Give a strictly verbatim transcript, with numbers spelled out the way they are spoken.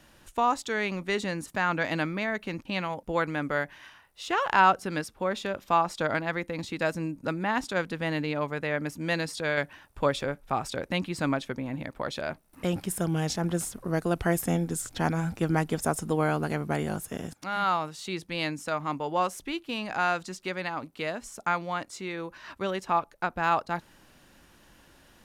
Fostering Vision's founder and American Panel board member. Shout out to Miss Portia Foster on everything she does, and the Master of Divinity over there, Miss Minister Portia Foster. Thank you so much for being here, Portia. Thank you so much. I'm just a regular person, just trying to give my gifts out to the world like everybody else is. Oh, she's being so humble. Well, speaking of just giving out gifts, I want to really talk about Doctor